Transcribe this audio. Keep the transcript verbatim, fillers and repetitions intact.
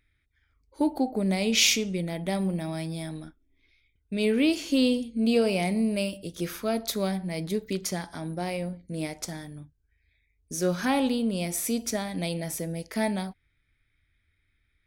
Huku kunaishi binadamu na wanyama. Mirihi ndiyo ya nne ikifuatwa na Jupiter ambayo ni ya tano. Zohali ni ya sita na inasemekana